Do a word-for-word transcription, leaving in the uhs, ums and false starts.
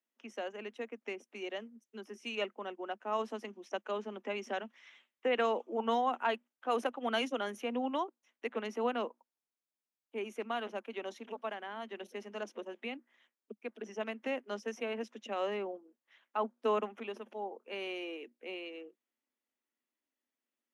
quizás el hecho de que te despidieran, no sé si al- con alguna causa, sin justa causa, no te avisaron, pero uno hay, causa como una disonancia en uno, de que uno dice, bueno, ¿qué hice mal? O sea, que yo no sirvo para nada, yo no estoy haciendo las cosas bien, porque precisamente, no sé si habéis escuchado de un autor, un filósofo, eh, eh,